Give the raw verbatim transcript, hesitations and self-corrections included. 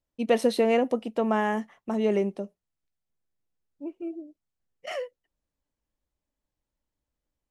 Mi percepción era un poquito más, más violento.